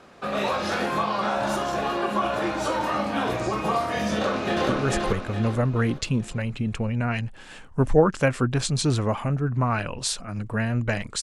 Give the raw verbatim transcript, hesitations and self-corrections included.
Earthquake of November eighteenth, nineteen twenty-nine, report that for distances of one hundred miles on the Grand Banks,